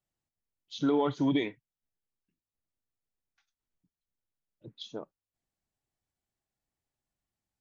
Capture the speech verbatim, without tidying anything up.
Slow और soothing. अच्छा।